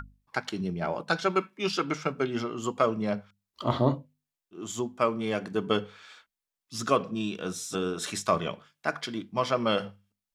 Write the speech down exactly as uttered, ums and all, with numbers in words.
takie nie miało. Tak, żeby już żebyśmy byli zupełnie, Aha. zupełnie jak gdyby zgodni z, z historią. Tak, czyli możemy